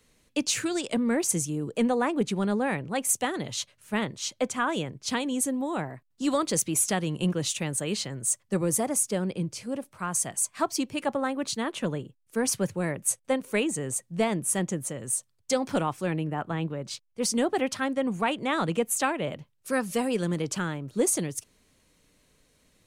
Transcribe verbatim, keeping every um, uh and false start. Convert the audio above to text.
It truly immerses you in the language you want to learn, like Spanish, French, Italian, Chinese, and more. You won't just be studying English translations. The Rosetta Stone intuitive process helps you pick up a language naturally, first with words, then phrases, then sentences. Don't put off learning that language. There's no better time than right now to get started. For a very limited time, listeners